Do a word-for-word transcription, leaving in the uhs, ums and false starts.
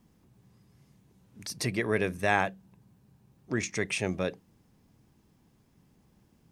to get rid of that restriction, but